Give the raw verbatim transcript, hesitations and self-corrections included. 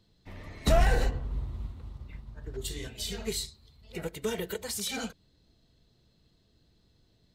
Ada bocil yang di sini, guys. Tiba-tiba ada kertas di sini.